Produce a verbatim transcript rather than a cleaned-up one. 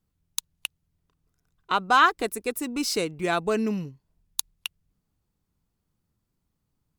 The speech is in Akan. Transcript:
Abaa ketekete bi hyɛ duaba no mu.